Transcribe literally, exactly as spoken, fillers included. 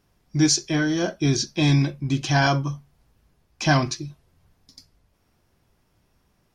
This area is in DeKalb County.